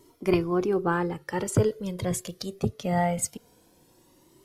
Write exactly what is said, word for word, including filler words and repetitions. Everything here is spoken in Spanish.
Gregorio va a la cárcel mientras que Kitty queda desfigurada.